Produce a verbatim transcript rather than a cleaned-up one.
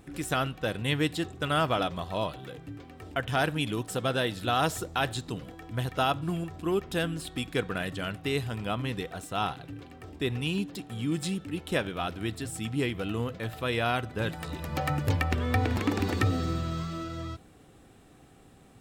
ਕਿਸਾਨ ਧਰਨੇ ਵਿੱਚ ਤਣਾਅ ਵਾਲਾ ਮਾਹੌਲ। ਅਠਾਰਵੀਂ ਲੋਕ ਸਭਾ ਦਾ ਇਜਲਾਸ ਅੱਜ ਤੋਂ। ਮਹਿਤਾਬ ਨੂੰ ਪ੍ਰੋ ਟੈਮ ਸਪੀਕਰ ਬਣਾਏ ਜਾਣ ਤੇ ਹੰਗਾਮੇ ਦੇ ਅਸਾਰ। ਤੇ ਨੀਟ ਯੂ ਜੀ ਪ੍ਰੀਖਿਆ ਵਿਵਾਦ ਵਿੱਚ ਸੀ ਬੀ ਆਈ ਵੱਲੋਂ ਐਫ ਆਈ ਆਰ ਦਰਜ।